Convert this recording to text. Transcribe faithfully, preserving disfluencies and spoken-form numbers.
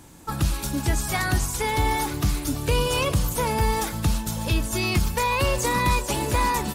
就像是第一次一起飞着爱情的